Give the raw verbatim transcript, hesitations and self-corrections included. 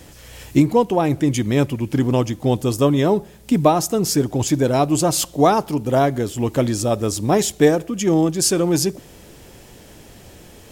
Enquanto há entendimento do Tribunal de Contas da União que bastam ser considerados as quatro dragas localizadas mais perto de onde serão executadas.